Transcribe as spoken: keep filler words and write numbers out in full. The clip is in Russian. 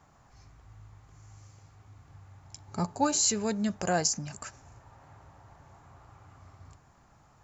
какой сегодня праздник